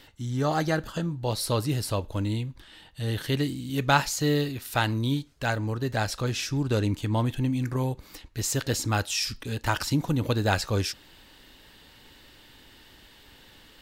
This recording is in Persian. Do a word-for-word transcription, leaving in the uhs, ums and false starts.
یا اگر بخوایم بازسازی حساب کنیم، خیلی یه بحث فنی در مورد دستگاه شور داریم که ما میتونیم این رو به سه قسمت تقسیم کنیم. خود دستگاه شور